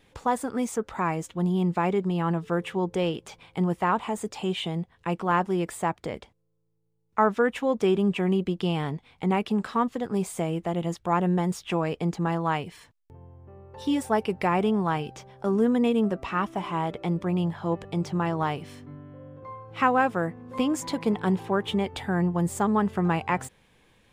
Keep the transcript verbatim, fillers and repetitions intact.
pleasantly surprised when he invited me on a virtual date, and without hesitation, I gladly accepted. Our virtual dating journey began, and I can confidently say that it has brought immense joy into my life. He is like a guiding light, illuminating the path ahead and bringing hope into my life. However, things took an unfortunate turn when someone from my ex